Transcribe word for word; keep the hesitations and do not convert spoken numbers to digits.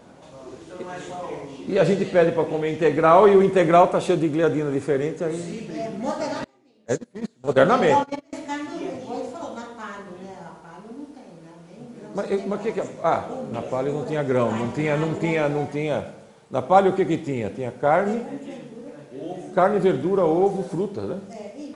E a gente pede para comer integral e o integral está cheio de gliadina diferente. Aí... É, modernamente. É difícil, modernamente. Mas, mas que que é? Ah, na palha não tinha grão, não tinha, não tinha, não tinha. Na palha o que que tinha? Tinha carne, carne, verdura, ovo, fruta, né?